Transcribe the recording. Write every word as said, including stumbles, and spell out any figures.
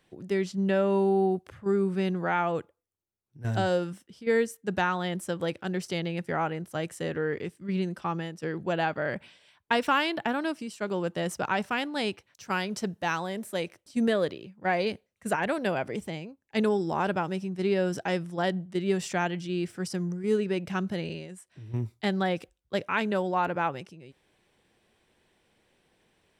there's no proven route None. Of here's the balance of like understanding if your audience likes it or if reading the comments or whatever. I find, I don't know if you struggle with this, but I find like trying to balance like humility, right? Because I don't know everything. I know a lot about making videos. I've led video strategy for some really big companies. Mm-hmm. And like, like I know a lot about making a